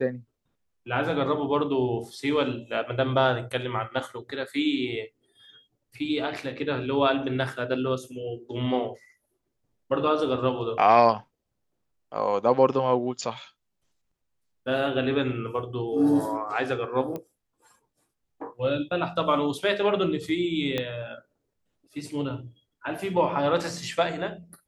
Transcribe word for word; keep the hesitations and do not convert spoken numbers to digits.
تاني؟ اللي عايز اجربه برضو في سيوه، ما دام بقى نتكلم عن النخل وكده، في في اكله كده اللي هو قلب النخله ده اللي هو اسمه جمار، برضو عايز اجربه ده. اه. اه ده برضه موجود صح. ده غالبا برضو عايز اجربه. والبلح طبعا. وسمعت برضو ان في في اسمه ده، هل في بحيرات استشفاء هناك؟